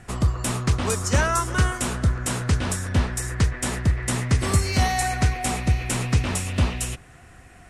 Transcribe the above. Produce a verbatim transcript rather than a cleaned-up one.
We're diamond. Ooh, yeah.